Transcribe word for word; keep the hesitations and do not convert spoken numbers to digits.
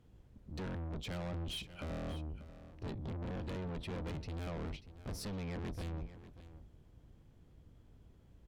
during the challenge um, that you win a day in which you have eighteen hours, assuming everything